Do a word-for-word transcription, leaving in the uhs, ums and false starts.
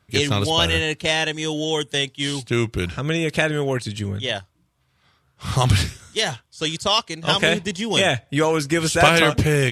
It won an Academy Award. Thank you. Stupid. How many Academy Awards did you win? Yeah. How many? Yeah. So you talking? How okay. many did you win? Yeah. You always give us Spider that. Spider Pig.